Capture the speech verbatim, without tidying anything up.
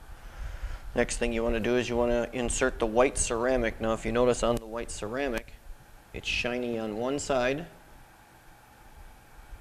Next thing you want to do is you want to insert the white ceramic. Now if you notice on the white ceramic, it's shiny on one side